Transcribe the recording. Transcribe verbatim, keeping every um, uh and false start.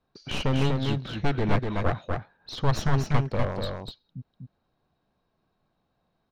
Chemin du Pré de la Croix, soixante-quatorze.